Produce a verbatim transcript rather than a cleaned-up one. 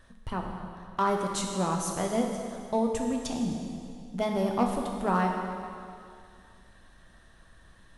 Power, either to grasp at it or to retain it. Then they offered a bribe